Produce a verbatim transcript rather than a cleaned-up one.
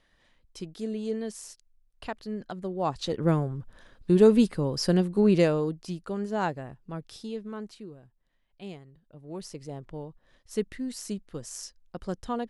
Tigellinus, captain of the watch at Rome, Ludovico, son of Guido di Gonzaga, Marquis of Mantua, and, of worse example, Speusippus, a Platonic